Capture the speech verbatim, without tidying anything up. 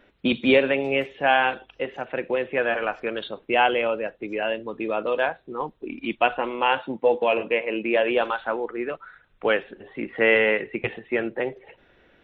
y pierden esa, esa frecuencia de relaciones sociales o de actividades motivadoras, ¿no? Y, y pasan más un poco a lo que es el día a día más aburrido, pues sí, se, sí que se sienten